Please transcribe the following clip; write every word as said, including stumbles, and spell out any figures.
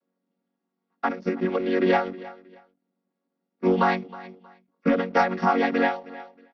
อ่านหนังสือพิมพ์วันนี้หรือยังรู้ไหมเรื่องต่างๆมันข่าวใหญ่ไปแล้ว